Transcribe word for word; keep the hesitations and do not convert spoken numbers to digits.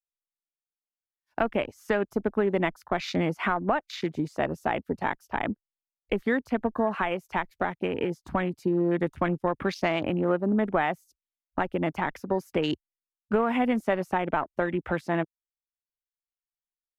Okay, so typically the next question is, how much should you set aside for tax time? If your typical highest tax bracket is twenty-two to twenty-four percent and you live in the Midwest, like in a taxable state, go ahead and set aside about thirty percent of